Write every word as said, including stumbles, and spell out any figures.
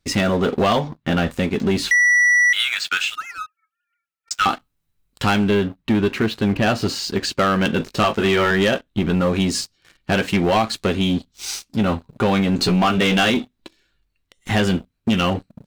he's handled it well, and I think at least especially it's not time to do the Tristan Cassis experiment at the top of the order yet, even though he's had a few walks, but he, you know, going into Monday night, hasn't, you know,